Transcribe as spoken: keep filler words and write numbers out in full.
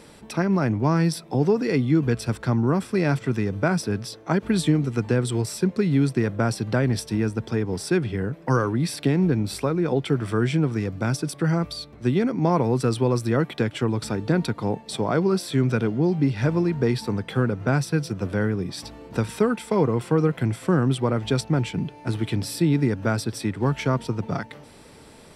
Timeline-wise, although the Ayyubids have come roughly after the Abbasids, I presume that the devs will simply use the Abbasid dynasty as the playable civ here, or a reskinned and slightly altered version of the Abbasids perhaps. The unit models as well as the architecture looks identical, so I will assume that it will be heavily based on the current Abbasids at the very least. The third photo further confirms what I've just mentioned, as we can see the Abbasid siege workshops at the back.